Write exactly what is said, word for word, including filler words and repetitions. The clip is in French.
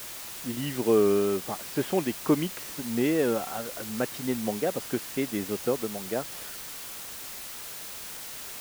Des livres, euh, enfin, ce sont des comics, mais euh, à, à matinée de manga, parce que c'est des auteurs de manga.